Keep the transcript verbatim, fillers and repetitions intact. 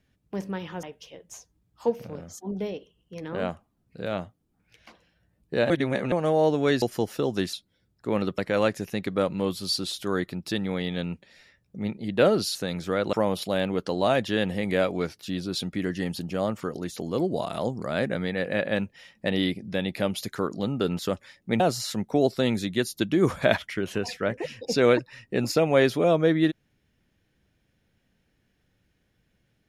with my husband, kids. Hopefully, yeah. someday, you know? Yeah, yeah. Yeah, we don't know all the ways we'll fulfill these. Going to the, like, I like to think about Moses' story continuing, and I mean, he does things, right? Like Promised Land with Elijah and hang out with Jesus and Peter, James, and John for at least a little while, right? I mean, and and he then he comes to Kirtland, and so I mean, he has some cool things he gets to do after this, right? So it, in some ways, well, maybe you